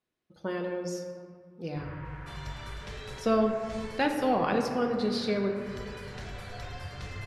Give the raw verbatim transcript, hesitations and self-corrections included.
Planners. Yeah. So that's all. I just wanted to just share with